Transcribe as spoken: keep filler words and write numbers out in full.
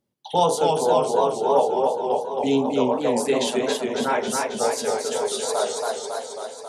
closer to ourselves, being being being stationed in the United States society.